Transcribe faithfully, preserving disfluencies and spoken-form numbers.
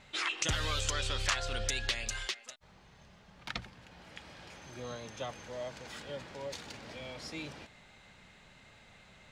Drive Rolls Royce real fast with a big bang. Getting ready to drop her off at the airport. Y'all see.